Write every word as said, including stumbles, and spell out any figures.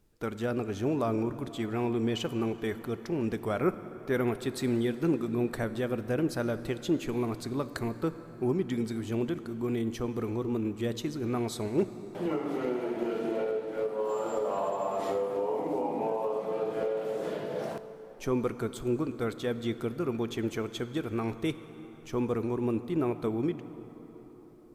Terjana gajong la ngurgur chibrang lu meshak nang te ke chung de kwar terang chitsim nyerden gong khabjagar darim salab terchin chonglang tsiglak khant omi jingzig jongdel ke gonen chombur ngorman jachiz nang song chombur ke chungun tar chabji kardur mo chimchog chabjir nang te chombur ngorman ti nang ta omi